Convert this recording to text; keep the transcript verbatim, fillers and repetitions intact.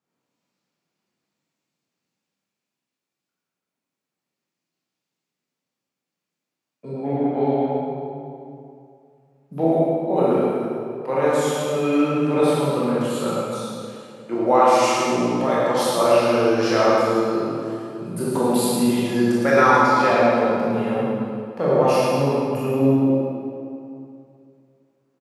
Oh, oh. Bom, olha, parece-me parece-me também interessante. Eu acho, pá, aquele estágio já de, de como se diz, de, de penalti já, na minha opinião. Pá, eu acho muito.